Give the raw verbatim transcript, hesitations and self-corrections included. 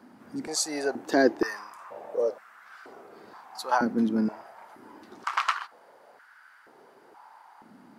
As you can see, it's a tad thin, but that's what happens when